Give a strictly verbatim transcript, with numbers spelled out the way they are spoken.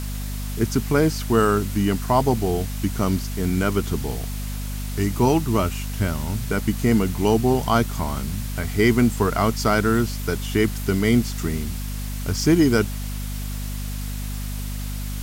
It's a place where the improbable becomes inevitable. A gold rush town that became a global icon, a haven for outsiders that shaped the mainstream, a city that